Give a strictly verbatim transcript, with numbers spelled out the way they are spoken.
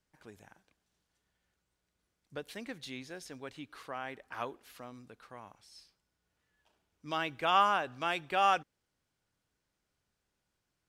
exactly that. But think of Jesus and what he cried out from the cross. My God, my God.